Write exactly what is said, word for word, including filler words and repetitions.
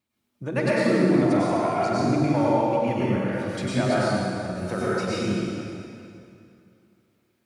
The next movie we're going to talk about is a movie called The Immigrant from two thousand thirteen.